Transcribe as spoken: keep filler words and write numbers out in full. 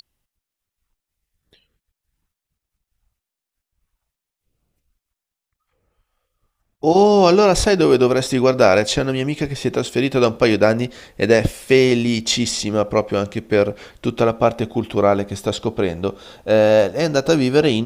Oh, allora sai dove dovresti guardare? C'è una mia amica che si è trasferita da un paio d'anni ed è felicissima proprio anche per tutta la parte culturale che sta scoprendo. Eh, è andata a vivere in